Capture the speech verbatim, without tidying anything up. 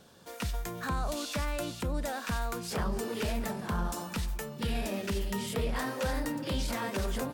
豪宅住得好，小屋也能好，夜里睡安稳，比啥都重。